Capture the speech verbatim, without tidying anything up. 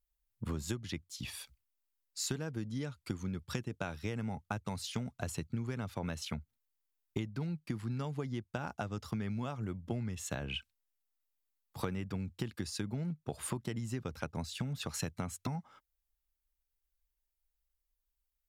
Vos objectifs. Cela veut dire que vous ne prêtez pas réellement attention à cette nouvelle information, et donc que vous n'envoyez pas à votre mémoire le bon message. Prenez donc quelques secondes pour focaliser votre attention sur cet instant